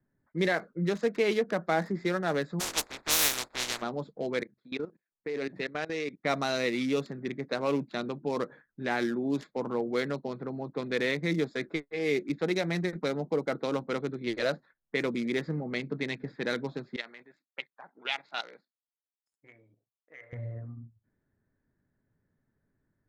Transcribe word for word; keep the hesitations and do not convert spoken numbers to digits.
Mira, yo sé que ellos capaz hicieron a veces un poquito de lo que llamamos overkill, pero el tema de camaradería, sentir que estaba luchando por la luz, por lo bueno contra un montón de herejes, yo sé que eh, históricamente podemos colocar todos los peros que tú quieras, pero vivir ese momento tiene que ser algo sencillamente espectacular, ¿sabes? Sí. Eh,